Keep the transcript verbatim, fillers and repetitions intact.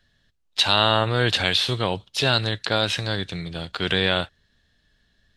잠을 잘 수가 없지 않을까 생각이 듭니다. 그래야